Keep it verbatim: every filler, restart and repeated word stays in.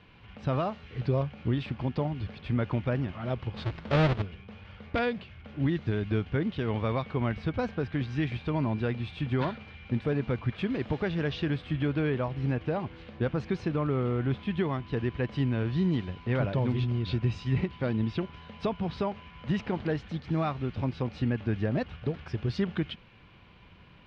Ça va? Et toi? Oui, je suis content que tu m'accompagnes. Voilà pour cette heure de punk. Oui, de, de punk. On va voir comment elle se passe parce que je disais justement, on est en direct du studio un. Une fois n'est pas coutume. Et pourquoi j'ai lâché le studio deux et l'ordinateur? Bien parce que c'est dans le, le studio un qui a des platines vinyles. Et voilà, donc j'ai décidé de faire une émission cent pour cent disque en plastique noir de trente centimètres de diamètre. Donc c'est possible que tu...